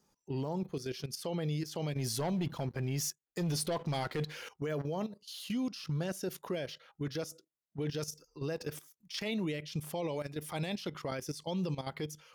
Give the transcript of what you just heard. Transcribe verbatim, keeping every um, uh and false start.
long positions, so many, so many zombie companies in the stock market, where one huge, massive crash will just will just let a f- chain reaction follow, and a financial crisis on the markets